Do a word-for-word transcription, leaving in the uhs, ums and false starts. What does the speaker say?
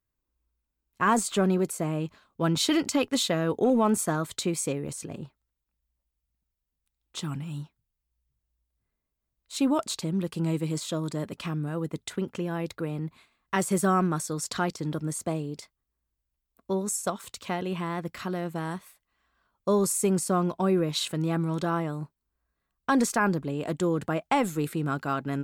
As Johnny would say, one shouldn't take the show or oneself too seriously. Johnny. She watched him looking over his shoulder at the camera with a twinkly-eyed grin as his arm muscles tightened on the spade. All soft curly hair the colour of earth, all sing-song Irish from the Emerald Isle. Understandably adored by every female gardener